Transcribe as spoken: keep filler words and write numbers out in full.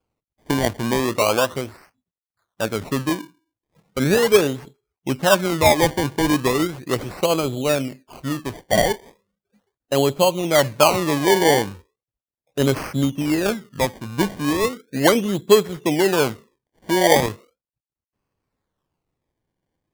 who are familiar bioelectrics, as I should be. And here it is, we're talking about less than thirty days, Rosh Hashanah is when Shemitah starts, and we're talking about buying the lulav in a Shemitah year, but for this year, when do you purchase the lulav for